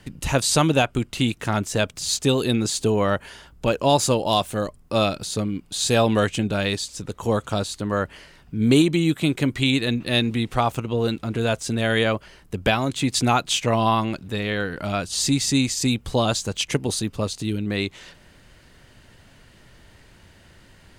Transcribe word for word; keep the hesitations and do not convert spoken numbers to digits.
have some of that boutique concept still in the store, but also offer uh, some sale merchandise to the core customer. Maybe you can compete and, and be profitable in, under that scenario. The balance sheet's not strong. They're uh, C C C plus, that's triple C plus to you and me.